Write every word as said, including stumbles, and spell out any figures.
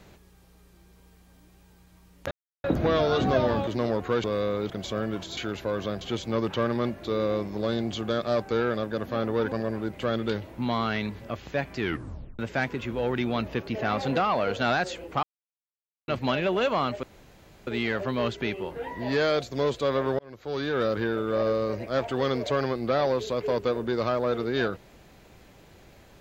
Well, there's no more, there's no more pressure uh, is concerned. It's sure as far as I'm, it's just another tournament. Uh, the lanes are down, out there, and I've got to find a way to what I'm going to be trying to do. Mine effective. The fact that you've already won fifty thousand dollars. Now, that's probably enough money to live on for the year for most people. Yeah, it's the most I've ever won in a full year out here. Uh, after winning the tournament in Dallas, I thought that would be the highlight of the year.